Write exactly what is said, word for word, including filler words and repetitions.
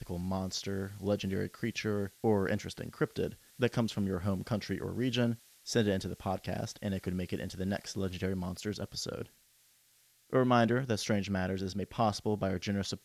mythical monster, legendary creature, or interesting cryptid that comes from your home country or region, send it into the podcast, and it could make it into the next Legendary Monsters episode. A reminder that Strange Matters is made possible by our generous